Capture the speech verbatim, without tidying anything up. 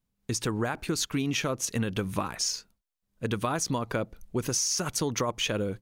is to wrap your screenshots in a device. A device mockup with a subtle drop shadow